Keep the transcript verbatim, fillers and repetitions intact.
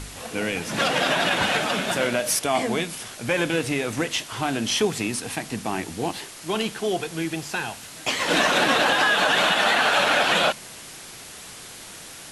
There is. So let's start with availability of rich Highland shorties affected by what? Ronnie Corbett moving south.